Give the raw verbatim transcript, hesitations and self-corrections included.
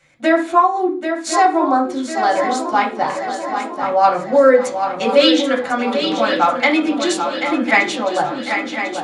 There followed there several months of letters like that, a lot of words, evasion of coming to the point about anything, just conventional letters.